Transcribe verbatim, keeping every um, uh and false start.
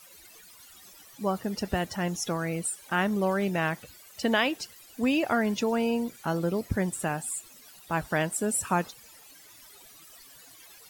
Welcome to Bedtime Stories. I'm Lori Mack. Tonight, we are enjoying A Little Princess by Frances Hodgson.